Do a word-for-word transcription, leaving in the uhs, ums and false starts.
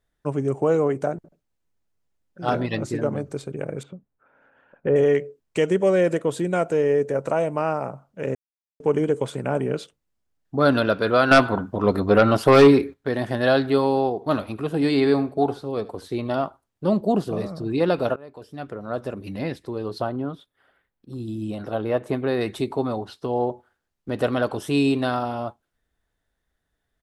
los videojuegos y tal. Ah, Ya, mira, entiendo. básicamente sería eso. Eh, ¿qué tipo de, de cocina te, te atrae más eh, tiempo libre cocinar y eso? Bueno, la peruana, por, por lo que peruano soy, pero en general yo, bueno, incluso yo llevé un curso de cocina, no un curso, Ah, estudié la carrera de cocina, pero no la terminé, estuve dos años y en realidad siempre de chico me gustó meterme a la cocina,